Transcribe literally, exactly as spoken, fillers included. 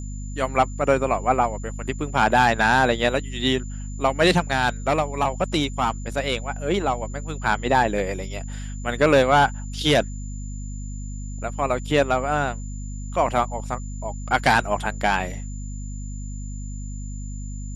ยอมรับมาโดยตลอดว่าเราเป็นคนที่พึ่งพาได้นะอะไรเงี้ยแล้วอยู่ดีเราไม่ได้ทำงานแล้วเราเราก็ตีความไปซะเองว่าเอ้ยเราอะแม่งพึ่งพาไม่ได้เลยอะไรเงี้ยมันก็เลยว่าเครียดแล้วพอเราเครียดเราก็ก็ออกทางออกทางออกอาการออกทางกาย